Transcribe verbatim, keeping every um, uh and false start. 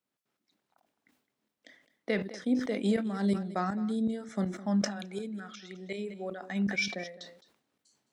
Der Betrieb der ehemaligen Bahnlinie von Pontarlier nach Gilley wurde eingestellt.